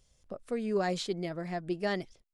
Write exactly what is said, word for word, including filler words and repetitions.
But for you, I should never have begun it.